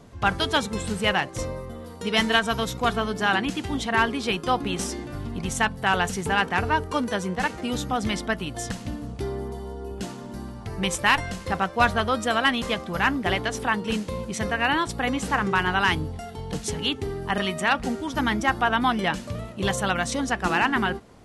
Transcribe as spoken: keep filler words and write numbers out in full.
Per tots els gustos i edats. Divendres a dos quarts de dotze de la nit hi punxarà el D J Topis. I dissabte a les sis de la tarda, contes interactius pels més petits. Més tard, cap a quarts de dotze de la nit hi actuaran Galetes Franklin i s'entregaran els Premis Tarambana de l'any. Tot seguit, es realitzarà el concurs de menjar pa de motlle i les celebracions acabaran amb el